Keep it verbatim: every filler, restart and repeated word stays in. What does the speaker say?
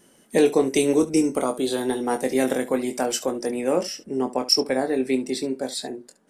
El contingut d'impropis en el material recollit als contenidors no pot superar el vint-i-cinc per cent.